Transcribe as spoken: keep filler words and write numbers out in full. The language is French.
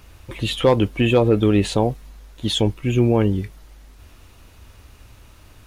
L'histoire de plusieurs adolescents qui sont plus ou moins liés.